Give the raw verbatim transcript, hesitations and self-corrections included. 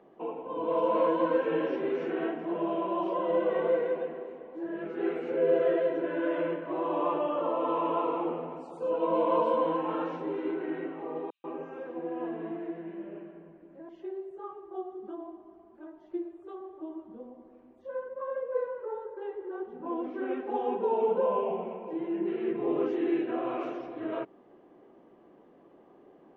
Boże,